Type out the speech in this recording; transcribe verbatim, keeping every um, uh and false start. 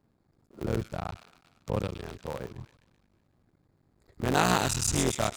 löytää todellinen toivo. Me nähdään se siitä